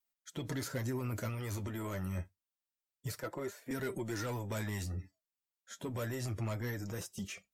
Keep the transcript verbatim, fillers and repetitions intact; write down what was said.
Что происходило накануне заболевания? Из какой сферы убежал в болезнь? Что болезнь помогает достичь?